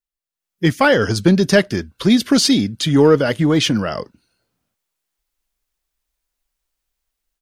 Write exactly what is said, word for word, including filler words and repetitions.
A fire has been detected. Please proceed to your evacuation route.